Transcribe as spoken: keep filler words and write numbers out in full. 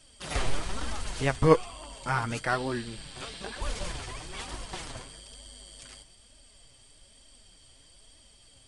Ya puedo... Ah, me cago el...